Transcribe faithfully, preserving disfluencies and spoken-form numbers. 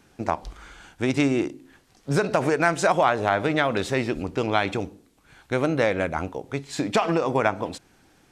dân tộc. Vậy thì dân tộc Việt Nam sẽ hòa giải với nhau để xây dựng một tương lai chung. Cái vấn đề là Đảng Cộng, cái sự chọn lựa của Đảng Cộng sản